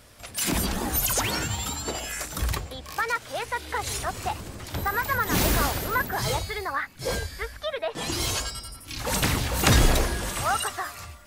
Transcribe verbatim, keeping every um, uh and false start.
立派な警察官にとってさまざまなメカをうまく操るのは必須スキルです。ようこそ